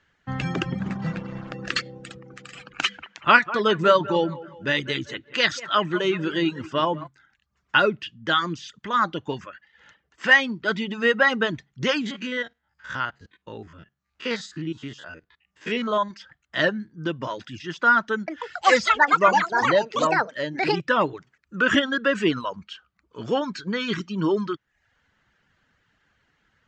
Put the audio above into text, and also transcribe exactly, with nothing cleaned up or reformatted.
Hartelijk welkom bij deze kerstaflevering van Uit Daans Platenkoffer. Fijn dat u er weer bij bent. Deze keer gaat het over kerstliedjes uit Finland en de Baltische Staten, Estland, Letland en Litouwen. Beginnen bij Finland. Rond negentienhonderd